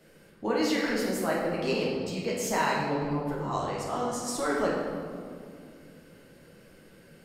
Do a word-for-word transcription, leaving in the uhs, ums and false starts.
What is your Christmas like in the game? Do you get sad you won't be home for the holidays? Oh, this is sort of like